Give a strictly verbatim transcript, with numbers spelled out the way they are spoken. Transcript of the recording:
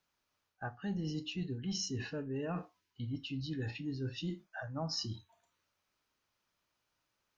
Après des études au lycée Faber, il étudie la philosophie à Nancy.